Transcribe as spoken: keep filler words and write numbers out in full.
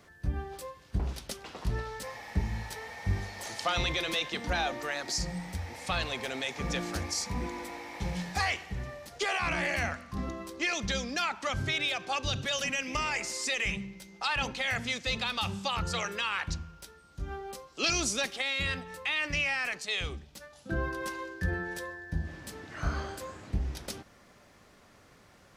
I'm finally gonna make you proud, Gramps. I'm finally gonna make a difference. Hey! Get out of here! You do not graffiti a public building in my city! I don't care if you think I'm a fox or not! Lose the can and the attitude!